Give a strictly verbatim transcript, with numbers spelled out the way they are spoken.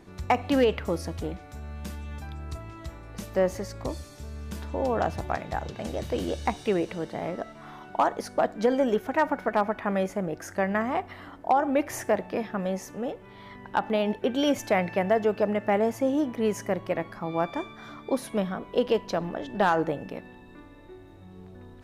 Activate हो सके। इस तरह से इसको थोड़ा सा पानी डाल देंगे तो ये एक्टिवेट हो जाएगा। और इसको जल्दी जल्दी फटाफट फटाफट हमें इसे मिक्स करना है। और मिक्स करके हमें इसमें अपने इडली स्टैंड के अंदर, जो कि हमने पहले से ही ग्रीस करके रखा हुआ था, उसमें हम एक एक चम्मच डाल देंगे।